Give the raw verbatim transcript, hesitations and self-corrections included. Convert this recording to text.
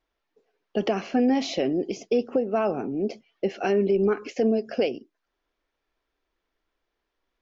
The definition is equivalent if only maximally clear.